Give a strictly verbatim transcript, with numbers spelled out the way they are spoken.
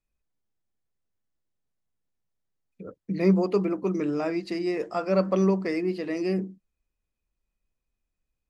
नहीं, वो तो बिल्कुल मिलना भी चाहिए। अगर अपन लोग कहीं भी चलेंगे